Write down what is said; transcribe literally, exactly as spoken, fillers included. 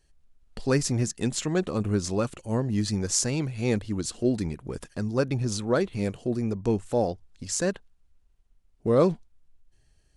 placing his instrument under his left arm using the same hand he was holding it with, and letting his right hand holding the bow fall, he said, "Well,